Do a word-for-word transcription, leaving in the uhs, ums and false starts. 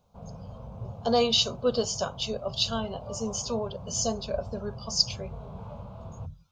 An ancient Buddha statue of China is installed at the center of the repository.